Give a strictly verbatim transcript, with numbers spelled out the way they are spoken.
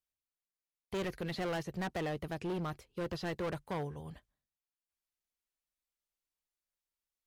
Tiedätkö ne sellaiset näpelöitävät limat, joita sai tuoda kouluun?